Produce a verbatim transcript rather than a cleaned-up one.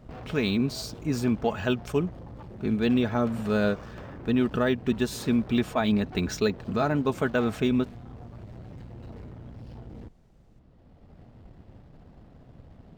trains is impo- helpful when you have uh, when you try to just simplifying a things. Like Warren Buffett have a famous